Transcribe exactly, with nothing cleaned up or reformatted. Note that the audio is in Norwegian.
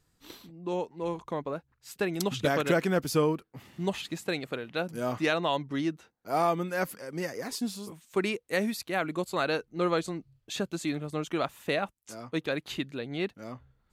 nå, nå kommer jeg på det. Strenge norske foreldre. Episode. Norske strenge foreldre. Ja. De er en annen breed. Ja, men jeg, men jeg, jeg synes også... Fordi jeg husker jævlig godt sånn her, når det var i sånn sjette, syvende klasse, når du skulle være fet, ja. Og ikke være kid lenger. Ja.